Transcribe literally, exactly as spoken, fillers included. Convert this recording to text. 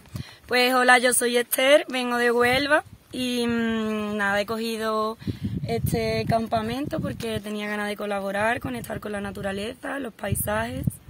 Pues hola, yo soy Esther, vengo de Huelva y mmm, nada, he cogido este campamento porque tenía ganas de colaborar, conectar con la naturaleza, los paisajes.